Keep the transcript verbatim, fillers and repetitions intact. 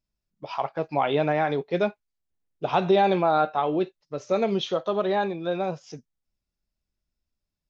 بحركات معينه يعني وكده، لحد يعني ما اتعودت. بس انا مش يعتبر يعني ان انا س-